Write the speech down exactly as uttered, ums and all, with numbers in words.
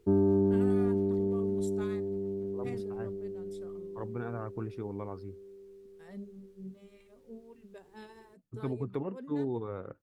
آه الله المستعان. الله حلو المستعان. ربنا ان شاء الله. ربنا قادر على كل شيء والله العظيم. نقول بقى كنت طيب كنت قلنا. برضو